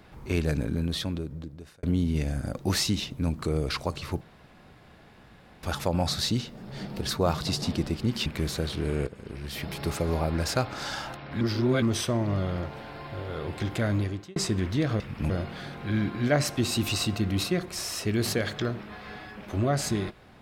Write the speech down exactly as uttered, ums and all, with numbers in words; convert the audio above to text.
et la, la notion de, de, de famille euh, aussi. Donc euh, je crois qu'il faut performance aussi, qu'elle soit artistique et technique, que ça je, je suis plutôt favorable à ça. Le jour où je me sens euh, euh, auquel cas un héritier, c'est de dire euh, la spécificité du cirque, c'est le cercle. Pour moi, c'est